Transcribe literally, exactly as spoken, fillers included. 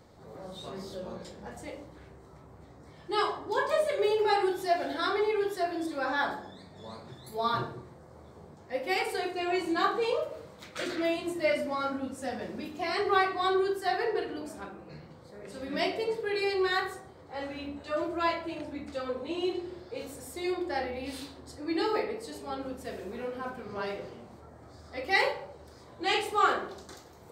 That's it. Now, what does it mean by root seven? How many root sevens do I have? One. One. Okay, so if there is nothing, it means there's one root seven. We can write one root seven, but it looks ugly. So we make things prettier in maths, and we don't write things we don't need. It's assumed that it is, we know it, it's just one root seven. We don't have to write it. Okay? Next one.